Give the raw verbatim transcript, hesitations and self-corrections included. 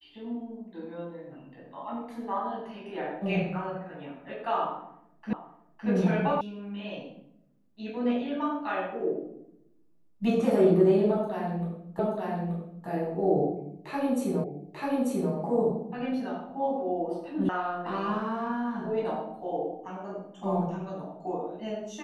이 정도면은 안 되나? 아무튼 나는 되게 얇게 어, 까는 편이야. 그러니까 그 음. 절반임에 이분의 일만 깔고, 밑에서 이분의 일만 깔, 깔, 깔고, 파김치 넣, 파김치 넣고, 파김치 넣고 뭐 스팸 음. 다음에 아, 오이 넣고 당근 좋아하면 어, 당근 넣고